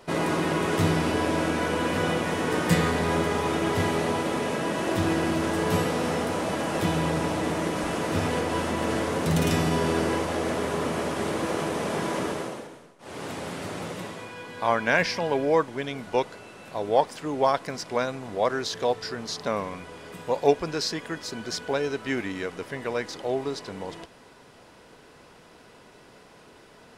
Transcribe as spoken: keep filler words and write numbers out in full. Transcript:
Our national award-winning book, A Walk Through Watkins Glen, Water's Sculpture in Stone, will open the secrets and display the beauty of the Finger Lakes' oldest and most